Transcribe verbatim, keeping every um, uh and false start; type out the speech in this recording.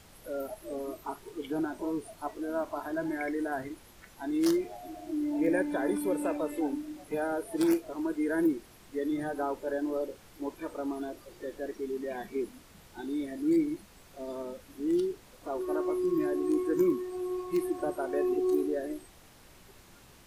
जन आक्रोश आपल्याला पाहायला मिळालेला आहे आणि गेल्या चाळीस वर्षापासून ह्या श्री अहमद इराणी यांनी ह्या गावकऱ्यांवर मोठ्या प्रमाणात अत्याचार केलेले आहेत आणि यांनी ही सावकारापासून मिळालेली जमीन ही सुद्धा ताब्यात घेतलेली आहे।